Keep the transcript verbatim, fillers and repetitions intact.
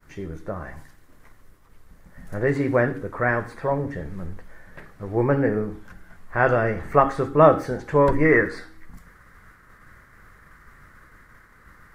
She was dying. And as he went, the crowds thronged him, and a woman who had a flux of blood since twelve years